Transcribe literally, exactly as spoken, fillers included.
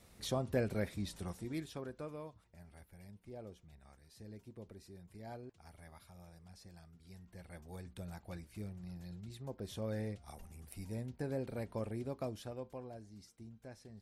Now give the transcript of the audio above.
Ante el registro civil, sobre todo en referencia a los menores. El equipo presidencial ha rebajado además el ambiente revuelto en la coalición y en el mismo P S O E a un incidente del recorrido causado por las distintas